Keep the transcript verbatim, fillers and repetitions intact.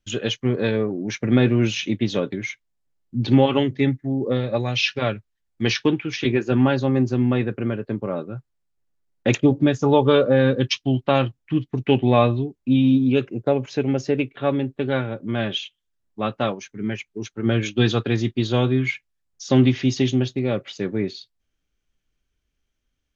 as- eh, os primeiros episódios demoram um tempo a, a lá chegar. Mas quando tu chegas a mais ou menos a meio da primeira temporada, aquilo começa logo a, a, a despoltar tudo por todo lado e, e acaba por ser uma série que realmente te agarra. Mas lá está, os primeiros, os primeiros dois ou três episódios são difíceis de mastigar, percebo isso.